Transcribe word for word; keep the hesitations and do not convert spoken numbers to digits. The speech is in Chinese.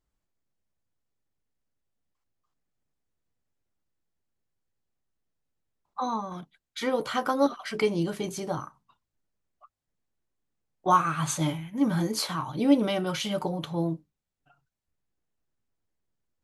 哦，只有他刚刚好是给你一个飞机的。哇塞，那你们很巧，因为你们也没有事先沟通。